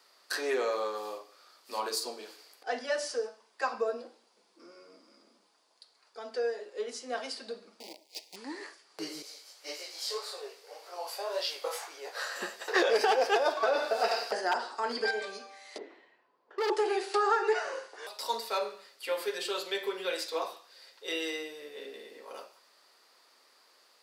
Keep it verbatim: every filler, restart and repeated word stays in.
Très... Euh... Non, laisse tomber. Alias Carbone. Quand euh, elle est scénariste de... Les, les éditions sont les... On peut en faire, là j'ai bafouillé. Hasard, en librairie. Mon téléphone. trente femmes qui ont fait des choses méconnues dans l'histoire. Et voilà.